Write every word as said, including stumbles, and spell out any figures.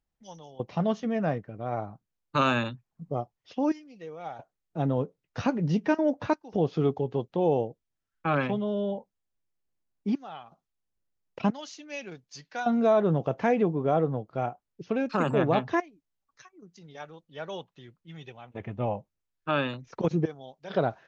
ものを楽しめないから、はい。なんかそういう意味では、あの、か時間を確保することと、はい。その、今、楽しめる時間があるのか、体力があるのか、それってこう、はいはいはい、若い、若いうちにやろう、やろうっていう意味でもあるんだけど、はい。少しでも。だから、